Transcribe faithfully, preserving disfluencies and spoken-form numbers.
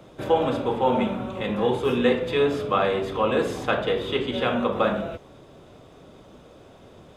Performers performing and also lectures by scholars such as Sheikh Hisham Kabbani.